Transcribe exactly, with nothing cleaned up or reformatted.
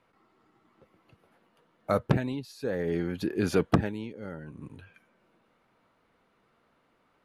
A penny saved is a penny earned.